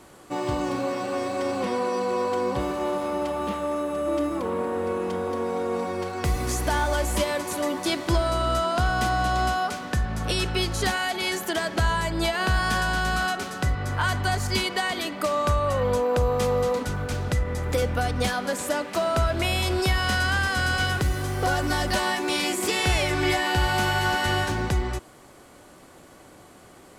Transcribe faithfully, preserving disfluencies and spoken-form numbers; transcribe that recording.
Стало сердцу тепло, и печали, страдания отошли далеко. Ты поднял высоко меня, под ногами земля.